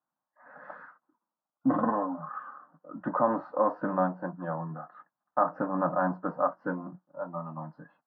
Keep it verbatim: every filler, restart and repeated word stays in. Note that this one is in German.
Du kommst aus dem neunzehnten Jahrhundert. achtzehnhunderteins bis achtzehnhundertneunundneunzig.